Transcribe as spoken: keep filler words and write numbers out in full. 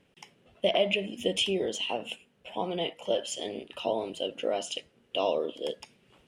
The edge of the tiers have prominent clips and columns of Jurassic dollars it.